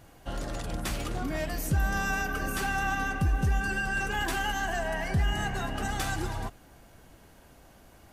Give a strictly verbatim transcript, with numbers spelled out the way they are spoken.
मेरे साथ साथ चल रहा है यादों का